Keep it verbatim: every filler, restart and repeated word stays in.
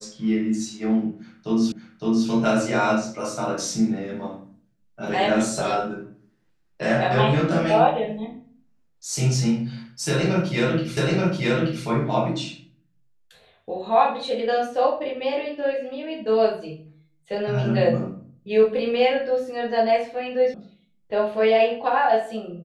que eles iam todos, todos fantasiados para a sala de cinema. Era É, porque engraçado. é É, é, o mais meu também. história, né? Sim, sim. Você lembra que ano que, você lembra que ano que foi o Hobbit? O Hobbit, ele lançou o primeiro em dois mil e doze, se eu não me engano. Caramba. E o primeiro do Senhor dos Anéis foi em dois mil. Então foi aí, qua- assim,